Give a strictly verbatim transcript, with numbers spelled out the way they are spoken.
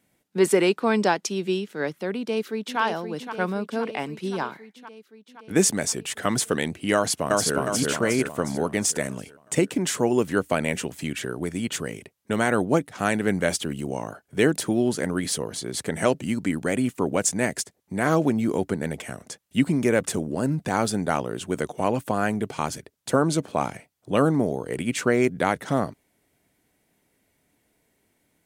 Visit acorn dot t v for a thirty-day free trial with promo code N P R. This message comes from N P R sponsor E-Trade from Morgan Stanley. Take control of your financial future with E-Trade. No matter what kind of investor you are, their tools and resources can help you be ready for what's next. Now when you open an account, you can get up to one thousand dollars with a qualifying deposit. Terms apply. Learn more at e trade dot com.